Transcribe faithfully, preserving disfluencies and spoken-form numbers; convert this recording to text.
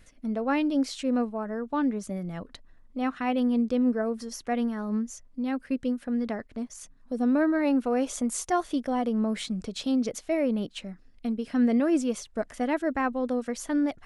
and a winding stream of water wanders in and out, now hiding in dim groves of spreading elms, now creeping from the darkness, with a murmuring voice and stealthy gliding motion to change its very nature, and become the noisiest brook that ever babbled over sunlit